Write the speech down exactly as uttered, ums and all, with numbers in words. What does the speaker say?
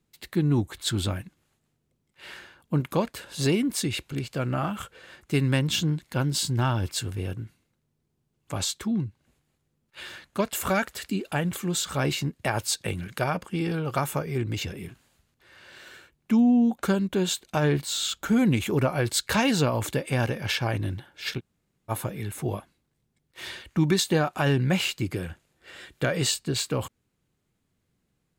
genug zu sein. Und Gott sehnt sich danach, den Menschen ganz nahe zu werden. Was tun? Gott fragt die einflussreichen Erzengel Gabriel, Raphael, Michael. Du könntest als König oder als Kaiser auf der Erde erscheinen, schlägt Raphael vor. Du bist der Allmächtige, da ist es doch